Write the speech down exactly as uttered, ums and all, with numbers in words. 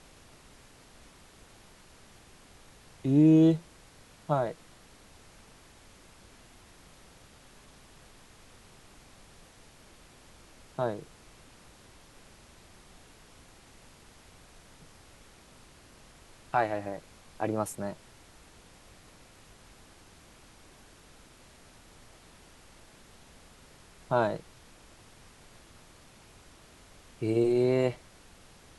ええ、はい。はい。はいはいはい。ありますね。はい。ええ、